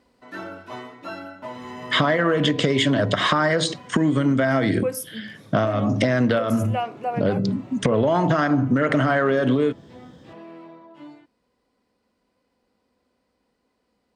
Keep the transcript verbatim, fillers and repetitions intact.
Higher education at the highest proven value. Um, and um, uh, for a long time, American higher ed lived